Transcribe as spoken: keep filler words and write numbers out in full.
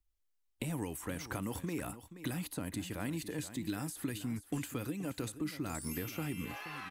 Aerofresh kann noch mehr. Gleichzeitig reinigt es die Glasflächen und verringert das Beschlagen der Scheiben.